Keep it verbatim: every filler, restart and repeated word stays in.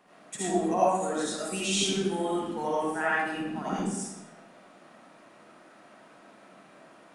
Tour offers official World Golf Ranking points.